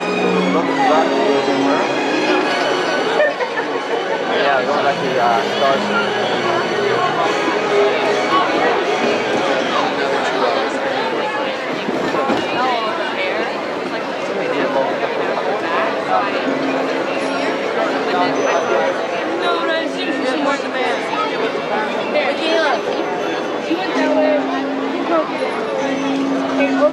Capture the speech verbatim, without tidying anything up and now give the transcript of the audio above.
Yeah, going back to the uh, stars. No, I assume she's more in the man. There, Michaela. She went that way. You broke it.